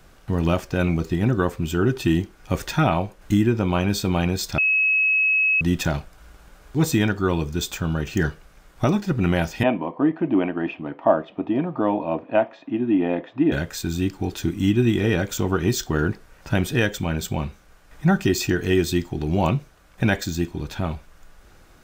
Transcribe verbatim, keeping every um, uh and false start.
We're left then with the integral from zero to t of tau e to the minus a minus tau d tau. What's the integral of this term right here? I looked it up in the math handbook, or you could do integration by parts, but the integral of x e to the ax dx is equal to e to the ax over a squared times ax minus one. In our case here, a is equal to one, and x is equal to tau.